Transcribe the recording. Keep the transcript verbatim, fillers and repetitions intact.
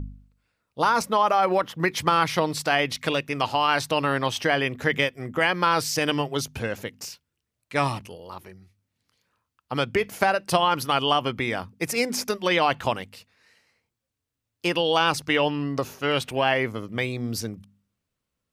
Last night I watched Mitch Marsh on stage collecting the highest honour in Australian cricket, and Grandma's sentiment was perfect. God love him. I'm a bit fat at times and I love a beer. It's instantly iconic. It'll last beyond the first wave of memes and